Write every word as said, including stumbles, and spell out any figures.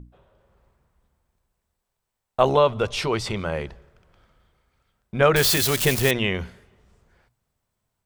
I love the choice he made. Notice as we continue,